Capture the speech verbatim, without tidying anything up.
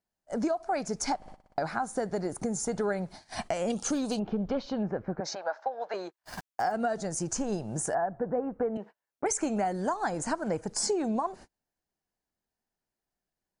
The operator TEPCO has said that it's considering improving conditions at Fukushima for the emergency teams, uh, but they've been risking their lives, haven't they, for two months?